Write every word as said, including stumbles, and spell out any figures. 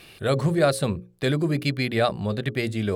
రఘు వ్యాసం తెలుగు వికీపీడియా మొదటి పేజీలో.